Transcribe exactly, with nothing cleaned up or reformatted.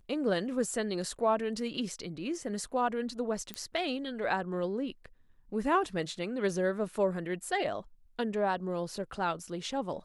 England was sending a squadron to the East Indies and a squadron to the west of Spain under Admiral Leake, without mentioning the reserve of four hundred sail, under Admiral Sir Cloudesley Shovel.